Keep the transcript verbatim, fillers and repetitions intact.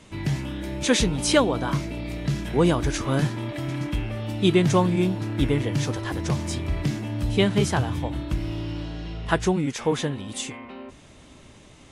这是你欠我的。我咬着唇，一边装晕一边忍受着他的撞击。天黑下来后，他终于抽身离去。